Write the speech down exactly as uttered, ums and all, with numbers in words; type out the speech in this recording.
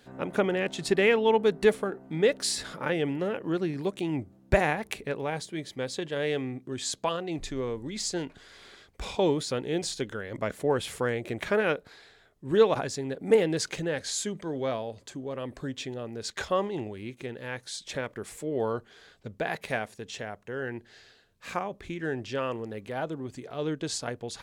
I'm coming at you today a little bit different mix. I am not really looking back at last week's message. I am responding to a recent post on Instagram by Forrest Frank and kind of realizing that, man, this connects super well to what I'm preaching on this coming week in Acts chapter four, the back half of the chapter, and how Peter and John, when they gathered with the other disciples,